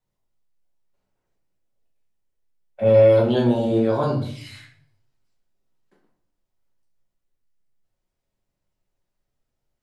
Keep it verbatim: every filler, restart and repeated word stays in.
Euh, Hermione et Ron.